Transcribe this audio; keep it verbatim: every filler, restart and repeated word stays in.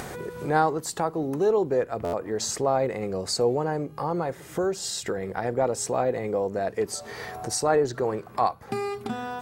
Now let's talk a little bit about your slide angle. So when I'm on my first string, I have got a slide angle that it's, the slide is going up.